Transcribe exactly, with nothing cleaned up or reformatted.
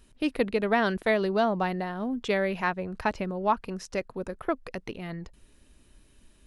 He could get around fairly well by now, Jerry having cut him a walking stick with a crook at the end.